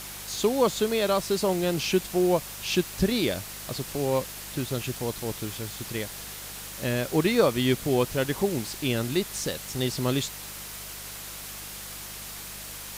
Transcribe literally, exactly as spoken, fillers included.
Så summeras säsongen tjugotvå tjugotre, alltså tjugohundratjugotvå tjugohundratjugotre. Eh, och det gör vi ju på traditionsenligt sätt. Ni som har lyssnat